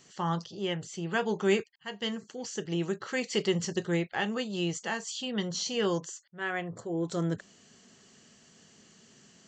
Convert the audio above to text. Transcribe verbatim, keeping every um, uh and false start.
FARC-E M C rebel group had been forcibly recruited into the group and were used as human shields. Marin called on the